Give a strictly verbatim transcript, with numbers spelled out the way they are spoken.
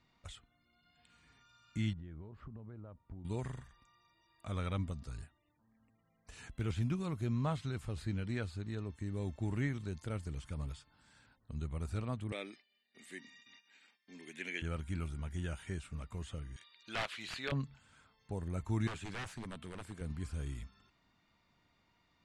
Y llegó su novela Pudor a la gran pantalla. Pero sin duda lo que más le fascinaría sería lo que iba a ocurrir detrás de las cámaras, donde parecer natural, en fin, uno que tiene que llevar kilos de maquillaje es una cosa que la afición por la curiosidad cinematográfica empieza ahí.